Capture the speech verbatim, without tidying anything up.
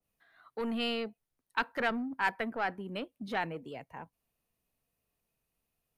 उन्हें अकरम आतंकवादी ने जाने दिया था।